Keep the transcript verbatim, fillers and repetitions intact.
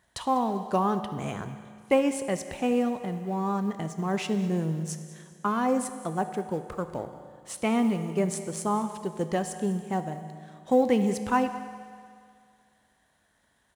Tall, gaunt man, face as pale and wan as Martian moons, eyes electrical purple, standing against the soft of the dusking heaven, holding his pipe